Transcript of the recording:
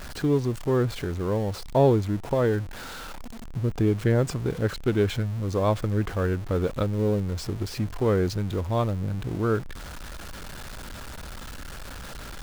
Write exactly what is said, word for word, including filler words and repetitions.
Tools of foresters are almost always required, but the advance of the expedition was often retarded by the unwillingness of the sepoys and Johannemen to work.